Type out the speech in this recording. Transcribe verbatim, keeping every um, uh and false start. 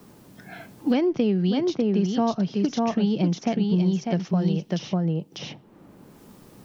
When they reached, when they, they reached, saw a huge saw tree, a huge and sat beneath the foliage. The foliage.